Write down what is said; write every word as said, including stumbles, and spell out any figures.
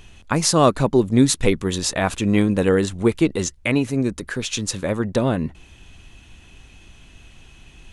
I saw a couple of newspapers this afternoon that are as wicked as anything that the Christians have ever done.